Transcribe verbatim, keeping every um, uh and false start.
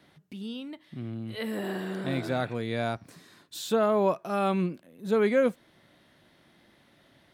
bean. Mm. Exactly, yeah. So, um, so we go